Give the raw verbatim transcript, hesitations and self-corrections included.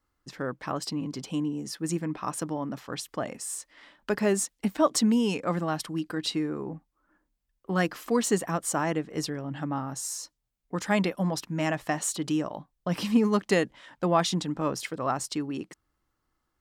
for Palestinian detainees was even possible in the first place. Because it felt to me over the last week or two like forces outside of Israel and Hamas were trying to almost manifest a deal. Like if you looked at the Washington Post for the last two weeks,